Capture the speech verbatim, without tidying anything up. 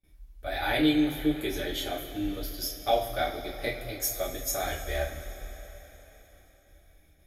Bei einigen Fluggesellschaften muss das Aufgabegepäck extra bezahlt werden.